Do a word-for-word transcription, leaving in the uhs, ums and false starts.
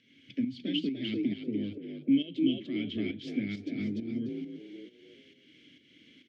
and especially happy for multiple projects that uh, we're